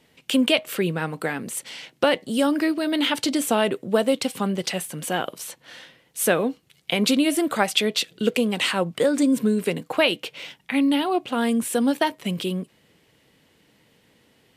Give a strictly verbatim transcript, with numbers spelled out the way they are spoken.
can get free mammograms, but younger women have to decide whether to fund the test themselves. So, engineers in Christchurch, looking at how buildings move in a quake, are now applying some of that thinking